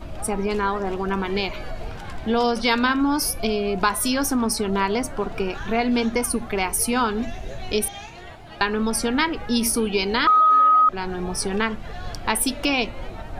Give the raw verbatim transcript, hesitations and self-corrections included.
ser llenado de alguna manera. Los llamamos eh, vacíos emocionales porque realmente su creación es plano emocional y su llenar plano emocional. Así que